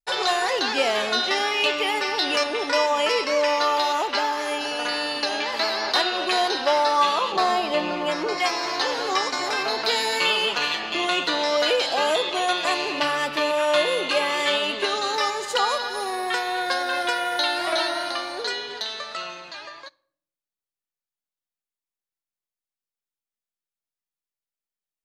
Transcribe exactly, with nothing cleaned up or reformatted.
nói vàng rơi trên những đồi đùa bay. Anh quên bỏ mai đình nghìn trăng nuốt cây, tuổi tuổi ở bên anh mà thở dài chua xót.